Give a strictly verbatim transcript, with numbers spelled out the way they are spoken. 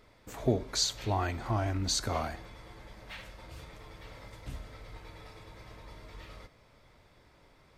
Hawks flying high in the sky.